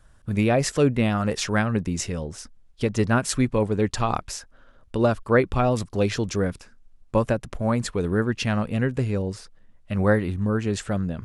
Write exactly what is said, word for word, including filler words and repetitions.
When the ice flowed down, it surrounded these hills, yet did not sweep over their tops, but left great piles of glacial drift, both at the points where the river channel entered the hills and where it emerges from them.